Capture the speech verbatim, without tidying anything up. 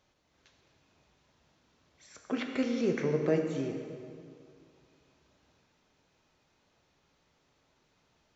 Сколько лет лободе?